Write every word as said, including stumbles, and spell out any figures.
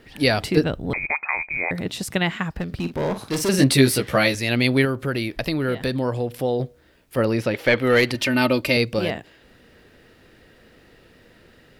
yeah, to th- the it's just going to happen, people. This isn't too surprising. I mean, we were pretty, I think we were yeah. a bit more hopeful for at least like February to turn out okay, but yeah.